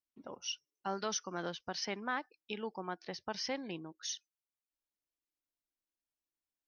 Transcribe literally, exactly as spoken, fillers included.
dos, el dos coma dos per cent Mac i l'u coma tres per cent Linux.